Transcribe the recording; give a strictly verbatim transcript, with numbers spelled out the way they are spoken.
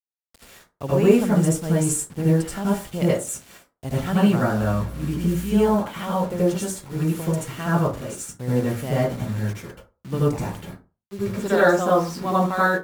Away from this place, they're tough kids. At Honey Run, though, you can feel how they're just grateful to have a place where they're fed and nurtured, looked after. We consider ourselves one part